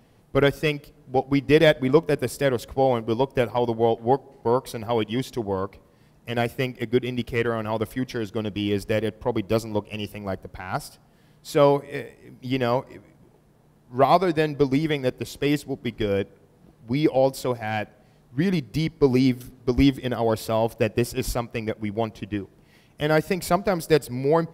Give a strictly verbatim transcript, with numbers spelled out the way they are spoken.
But I think what we did at, we looked at the status quo and we looked at how the world work, works and how it used to work. And I think a good indicator on how the future is going to be is that it probably doesn't look anything like the past. So, uh, you know, rather than believing that the space will be good, we also had really deep belief, belief in ourselves that this is something that we want to do. And I think sometimes that's more